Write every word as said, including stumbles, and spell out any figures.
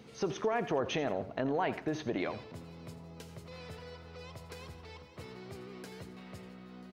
Subscribe to our channel and like this video.